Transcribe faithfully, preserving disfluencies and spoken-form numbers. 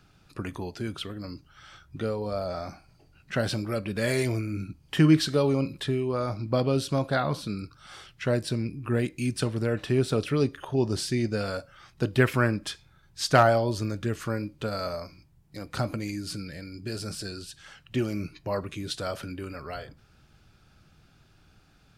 pretty cool too, because we're gonna go uh, try some grub today. When two weeks ago we went to uh, Bubba's Smokehouse and tried some great eats over there too. So it's really cool to see the the different styles and the different uh, you know companies and, and businesses doing barbecue stuff and doing it right.